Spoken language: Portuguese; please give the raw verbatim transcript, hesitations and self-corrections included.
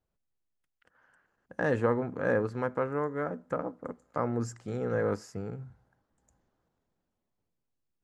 É, jogo, é, uso mais pra jogar e tal, pra, pra musiquinha, um negócio assim.